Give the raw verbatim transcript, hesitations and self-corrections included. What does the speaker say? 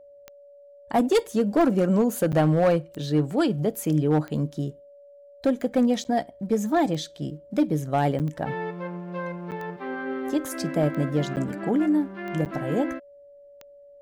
А дед Егор вернулся домой, живой да целехонький. Только, конечно, без варежки, да без валенка. Текст читает Надежда Никулина для проекта